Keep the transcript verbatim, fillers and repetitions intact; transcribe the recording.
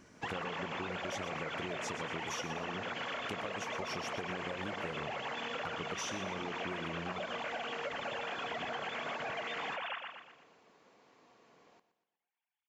Τα ρόμποτ είναι το σαράντα τρία τοις εκατό του συνόλου και πάντως ποσοστό μεγαλύτερο από το σύνολο του ελληνικού.